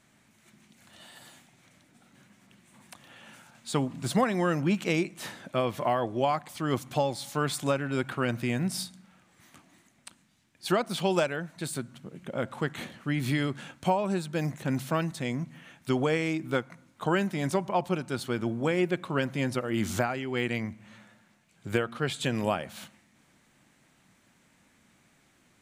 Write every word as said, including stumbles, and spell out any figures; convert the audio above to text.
So this morning we're in week eight of our walkthrough of Paul's first letter to the Corinthians. Throughout this whole letter, just a, a quick review, Paul has been confronting the way the Corinthians, I'll, I'll put it this way, the way the Corinthians are evaluating their Christian life.